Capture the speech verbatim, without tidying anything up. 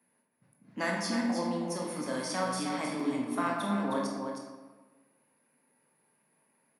南京国民政府的消极态度引发中国